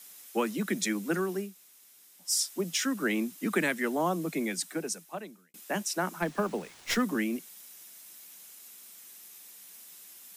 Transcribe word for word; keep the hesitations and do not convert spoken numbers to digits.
Well, you can do literally. With TruGreen, you can have your lawn looking as good as a putting green. That's not hyperbole. TruGreen